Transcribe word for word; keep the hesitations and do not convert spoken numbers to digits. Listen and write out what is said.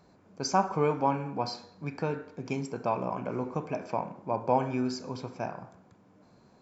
the South Korea won was weaker against the dollar on the local platform while bond yields also fell